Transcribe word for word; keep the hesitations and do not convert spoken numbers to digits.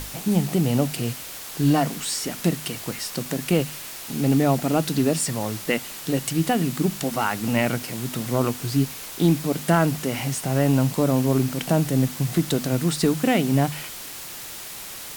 è niente meno che la Russia. Perché questo? Perché, ve ne abbiamo parlato diverse volte, le attività del gruppo Wagner, che ha avuto un ruolo così importante e sta avendo ancora un ruolo importante nel conflitto tra Russia e Ucraina,